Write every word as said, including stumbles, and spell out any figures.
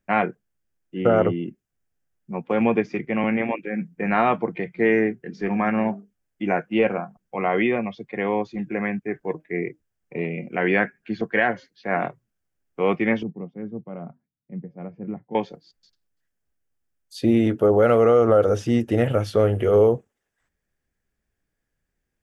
Claro, Y no podemos decir que no venimos de, de nada porque es que el ser humano y la tierra o la vida no se creó simplemente porque eh, la vida quiso crearse. O sea, todo tiene su proceso para empezar a hacer las cosas. sí, pues bueno, bro, la verdad sí tienes razón. Yo